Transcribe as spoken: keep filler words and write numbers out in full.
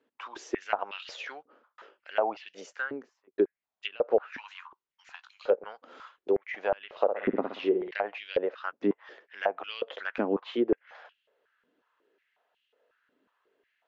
tous ces arts martiaux, là où ils se distinguent, c'est que tu es là pour survivre, en fait, concrètement. Donc tu vas aller frapper les parties génitales, tu vas aller frapper la glotte, la carotide.